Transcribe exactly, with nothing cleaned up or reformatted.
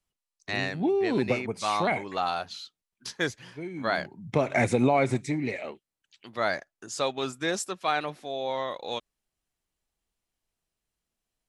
and Woo, Bimini Bon Boulage. Right. But as Eliza Doolittle. Right. So was this the final four or